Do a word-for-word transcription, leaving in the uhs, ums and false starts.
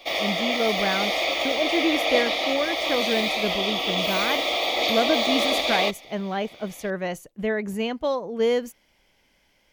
and D'Lo Brown, who introduced their four children to the belief in God, love of Jesus Christ, and life of service. Their example lives